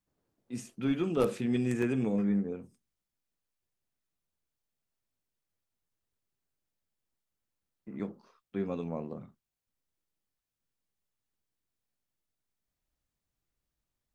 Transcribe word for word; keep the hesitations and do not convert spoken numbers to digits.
İs- Duydum da filmini izledim mi onu bilmiyorum. Yok, duymadım vallahi.